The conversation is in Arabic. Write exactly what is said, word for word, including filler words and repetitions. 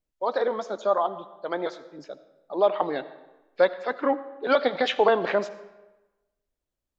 هو تقريبا مثلا اتشهر عنده ثمانية وستين سنه، الله يرحمه يعني. فاك- فاكره اللي هو كان كشفه باين بخمسه